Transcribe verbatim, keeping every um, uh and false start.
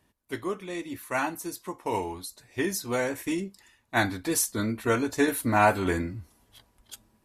The good Lady Frances proposed his wealthy and distant relative Madeline.